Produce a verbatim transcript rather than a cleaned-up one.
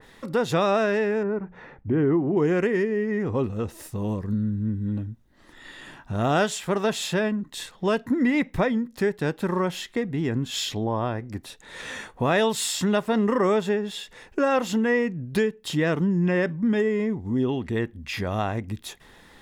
desire be weary o' the thorn. As for the scent, let me paint it at Rusky being slagged. While snuffing roses, there's nae doot your neb me will get jagged.